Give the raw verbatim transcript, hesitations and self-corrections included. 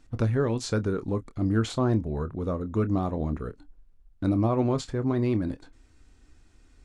But the herald said that it looked a mere signboard without a good motto under it, and the motto must have my name in it.